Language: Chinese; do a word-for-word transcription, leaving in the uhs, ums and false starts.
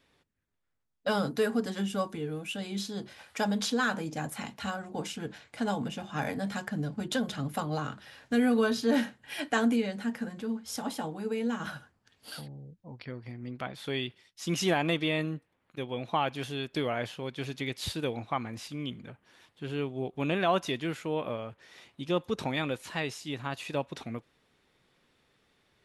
嗯，对，或者是说，比如说一是专门吃辣的一家菜，他如果是看到我们是华人，那他可能会正常放辣；那如果是当地人，他可能就小小微微辣。哦，OK OK，明白。所以新西兰那边的文化，就是对我来说，就是这个吃的文化蛮新颖的。就是我我能了解，就是说，呃，一个不同样的菜系，它去到不同的